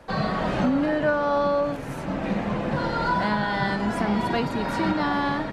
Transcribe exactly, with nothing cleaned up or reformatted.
noodles and some spicy tuna.